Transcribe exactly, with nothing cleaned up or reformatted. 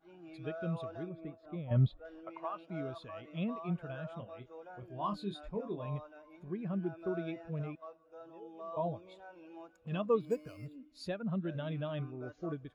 to victims of real estate scams across the U S A and internationally, with losses totaling three hundred thirty-eight point eight million dollars. And of those victims, seven hundred ninety-nine were reported between